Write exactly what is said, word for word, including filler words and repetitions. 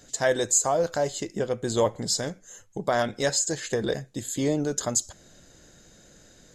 teile zahlreiche ihrer Besorgnisse, wobei an erster Stelle die fehlende Transparenz